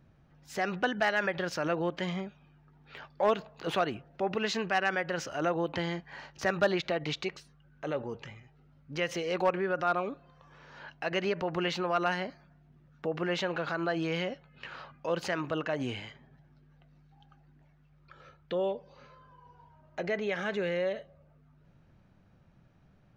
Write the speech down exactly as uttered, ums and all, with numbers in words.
Sample parameters अलग होते हैं और सॉरी पॉपुलेशन पैरामीटर्स अलग होते हैं, सैंपल स्टैटिस्टिक्स अलग होते हैं। जैसे एक और भी बता रहा हूँ, अगर ये पॉपुलेशन वाला है, पॉपुलेशन का खाना ये है और सैंपल का ये है, तो अगर यहाँ जो है